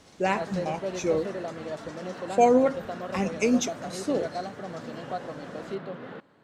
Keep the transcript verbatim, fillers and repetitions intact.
Black marked your forward an inch or so.